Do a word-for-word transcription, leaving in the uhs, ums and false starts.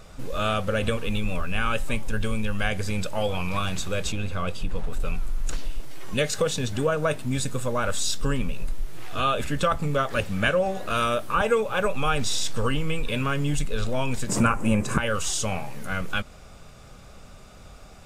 uh, but I don't anymore. Now I think they're doing their magazines all online, so that's usually how I keep up with them. Next question is, do I like music with a lot of screaming? Uh, if you're talking about like metal, uh, I don't I don't mind screaming in my music as long as it's not the entire song. I'm, I'm